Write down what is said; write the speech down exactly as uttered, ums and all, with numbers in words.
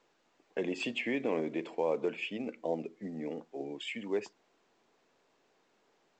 Elle est située dans le détroit Dolphin and Union au sud-ouest.